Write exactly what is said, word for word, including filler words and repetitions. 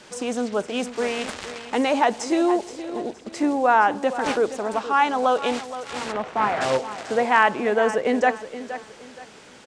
seasons with these breed, and they had two two uh, different groups. There was a high and a low in terminal fire. So they had, you know, those index